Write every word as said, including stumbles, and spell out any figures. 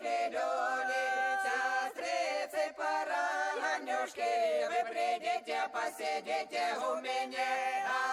Люди, сестрицы, поранюшки, вы придите, посидите у меня.